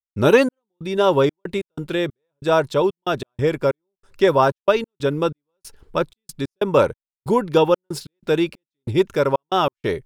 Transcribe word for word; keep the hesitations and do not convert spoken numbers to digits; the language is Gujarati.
નરેન્દ્ર મોદીના વહીવટીતંત્રે બે હજાર ચૌદમાં જાહેર કર્યું કે વાજપેયીનો જન્મદિવસ પચ્ચીસ ડિસેમ્બર ગુડ ગવર્નન્સ ડે તરીકે ચિહ્નિત કરવામાં આવશે.